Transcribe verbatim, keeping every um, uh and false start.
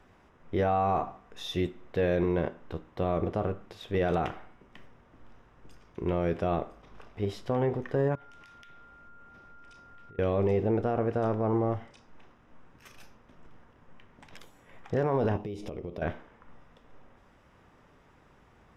Ja sitten tota, me tarvittais vielä noita pistoolinkuteja. Joo, niitä me tarvitaan varmaan. Mitä mä voin tehdä pistoolinkuteja?